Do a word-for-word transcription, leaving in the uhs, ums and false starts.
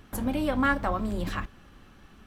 จะไม่ได้เยอะมากแต่ว่ามีค่ะ